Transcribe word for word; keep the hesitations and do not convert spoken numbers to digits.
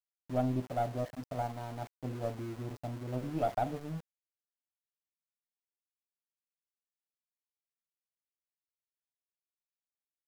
yang dipelajari selama anak kuliah di jurusan geologi apa aja sih?